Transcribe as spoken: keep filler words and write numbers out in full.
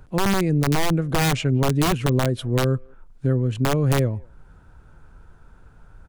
Only in the land of Goshen, where the Israelites were, there was no hail.